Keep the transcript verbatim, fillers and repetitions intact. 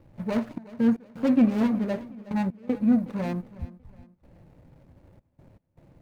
voix française régulière de la télévision U G.